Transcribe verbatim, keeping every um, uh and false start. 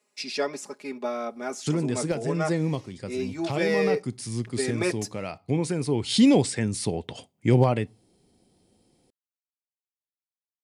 שישה משחקים מאז שחזרו מהקורונה。するんですが全然うまくいかずに絶え間なく続く戦争からこの戦争を火の戦争と呼ばれ